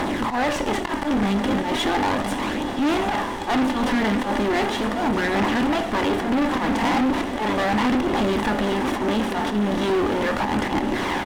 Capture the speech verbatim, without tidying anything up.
Paris is Patty Mink in the show notes. You, unfiltered and filthy rich, you will learn how to make money from your content and learn how to be paid for being fully fucking you in your content.